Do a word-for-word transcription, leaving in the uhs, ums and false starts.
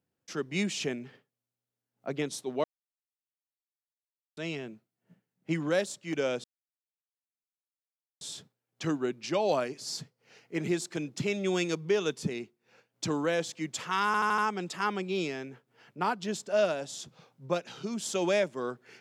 retribution against the world sin. He rescued us to rejoice in His continuing ability to rescue time and time again, not just us, but whosoever